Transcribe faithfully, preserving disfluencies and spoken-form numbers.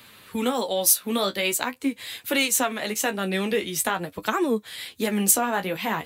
hundrede års, hundrede dages-agtig. Fordi som Alexander nævnte i starten af programmet, jamen så var det jo her